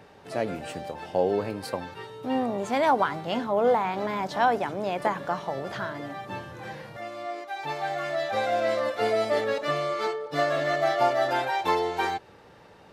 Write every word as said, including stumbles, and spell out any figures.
真係完全就好輕鬆。嗯，而且呢個環境好靚咧，坐喺度飲嘢真係覺得好嘆嘅。